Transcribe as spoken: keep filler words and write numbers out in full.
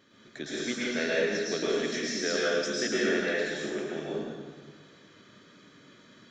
Que Sweet-Treize soit le successeur de Célébrez sur le trône.